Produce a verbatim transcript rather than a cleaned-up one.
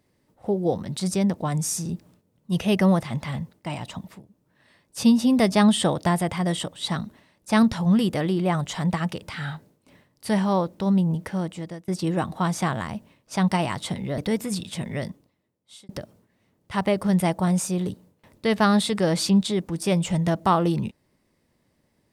或我们之间的关系，你可以跟我谈谈。盖亚重复，轻轻地将手搭在他的手上，将同理的力量传达给他。最后多米尼克觉得自己软化下来，向盖亚承认，也对自己承认，是的，他被困在关系里，对方是个心智不健全的暴力女。